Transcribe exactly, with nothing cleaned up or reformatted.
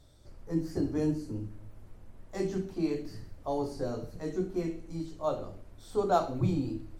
in Saint Vincent, educate ourselves, educate each other, so that we